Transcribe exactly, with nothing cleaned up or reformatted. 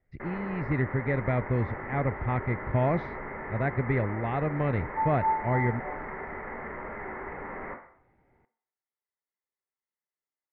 It's easy to forget about those out-of-pocket costs. Now, that could be a lot of money, but are your